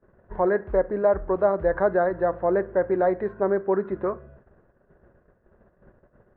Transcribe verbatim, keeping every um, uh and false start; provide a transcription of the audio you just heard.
Folate প্যাপিলার প্রদাহ দেখা যায়, যা ফলেট প্যাপিলাইটিস নামে পরিচিত।